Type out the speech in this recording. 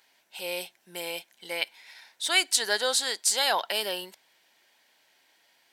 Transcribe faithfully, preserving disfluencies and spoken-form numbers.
黑、没、嘞，所以指的就是只要有 a 的音，